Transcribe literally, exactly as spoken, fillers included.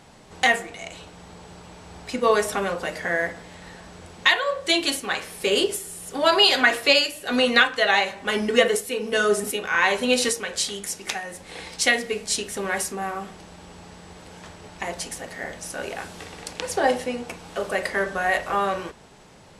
every day. People always tell me I look like her. I don't think it's my face. Well, I mean, my face, I mean, not that I, my, we have the same nose and same eye. I think it's just my cheeks because she has big cheeks, and when I smile, I have cheeks like her. So yeah, that's what I think I look like her. But um